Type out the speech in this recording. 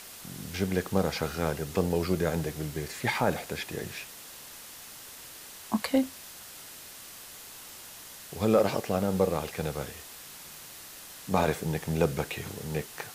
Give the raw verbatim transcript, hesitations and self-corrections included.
بجيب لك مرة شغالة تضل موجودة عندك بالبيت في حال احتجتي أي شيء. أوكي. وهلأ رح أطلع أنام برا على الكنباية. بعرف إنك ملبكة وإنك